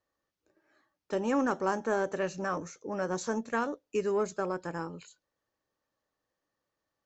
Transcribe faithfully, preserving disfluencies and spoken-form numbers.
Tenia una planta de tres naus, una de central i dues de laterals.